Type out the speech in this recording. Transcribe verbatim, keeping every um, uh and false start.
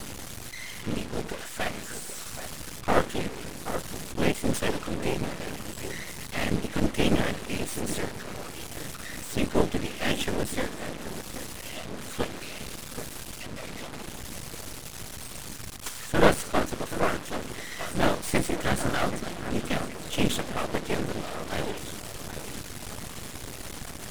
It would affect parking, parking place inside the container, and the container is a circle. So you go to the edge of the circle and flick, and there you go. So that's the concept of parking. Now, since it has an outline, you can change the property of the outline.